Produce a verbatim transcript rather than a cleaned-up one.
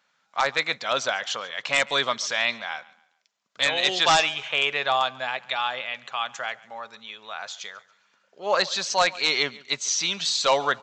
I think it does, actually. I can't believe I'm saying that. And Nobody it's just, hated on that guy and contract more than you last year. Well, it's just like, it, it, it seemed so ridiculous.